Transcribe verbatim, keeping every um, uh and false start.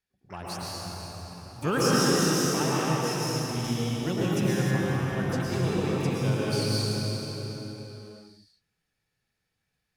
lifestyle. Versus violence can be really terrifying, particularly to those